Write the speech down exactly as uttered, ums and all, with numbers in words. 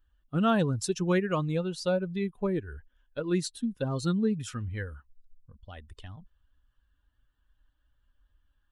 An island situated on the other side of the equator, at least two thousand leagues from here, replied the Count.